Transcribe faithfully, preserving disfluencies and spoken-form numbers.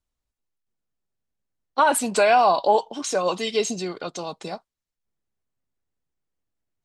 아, 진짜요? 어, 혹시 어디 계신지 여쭤봐도 돼요?